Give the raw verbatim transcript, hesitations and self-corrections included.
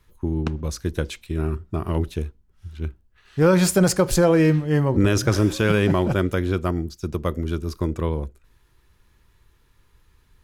basketačky na, na autě. Takže... Jo, takže jste dneska přijeli jim, jim autem. Dneska jsem přijel jim autem, takže tam jste to pak můžete zkontrolovat.